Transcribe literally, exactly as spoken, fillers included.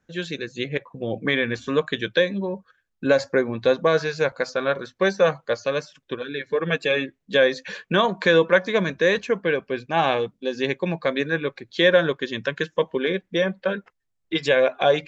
ellos y les dije como, miren, esto es lo que yo tengo, las preguntas bases, acá están las respuestas, acá está la estructura del informe, ya, ya es, no, quedó prácticamente hecho, pero pues nada, les dije como cambien lo que quieran, lo que sientan que es para pulir, bien, tal, y ya ahí